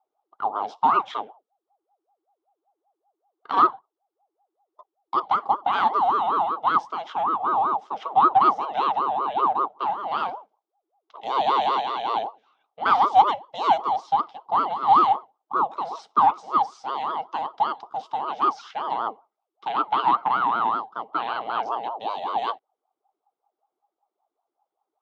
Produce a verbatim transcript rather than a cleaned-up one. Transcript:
Eu acompanho bastante o futebol brasileiro europeu. Mas as Olimpíadas, só que como outros esportes assim, eu não tenho tanto costume de assistir, não. Queria parar pra acompanhar mais a Olimpíada.